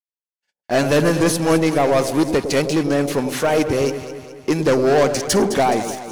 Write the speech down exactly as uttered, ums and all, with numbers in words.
And then in this morning I was with a gentleman from Friday in the ward, two guys.